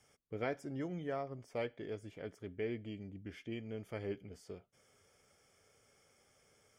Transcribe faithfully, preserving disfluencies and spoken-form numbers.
Bereits in jungen Jahren zeigte er sich als Rebell gegen die bestehenden Verhältnisse.